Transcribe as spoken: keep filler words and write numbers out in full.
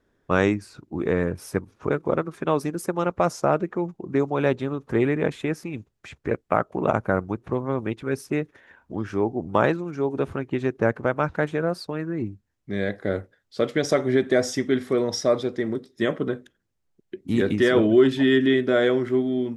Mas o- é, se- foi agora no finalzinho da semana passada que eu dei uma olhadinha no trailer e achei assim espetacular, cara. Muito provavelmente vai ser um jogo, mais um jogo da franquia G T A que vai marcar gerações aí. É, cara. Só de pensar que o G T A V ele foi lançado já tem muito tempo, né? E E, e se até você hoje ele ainda é um jogo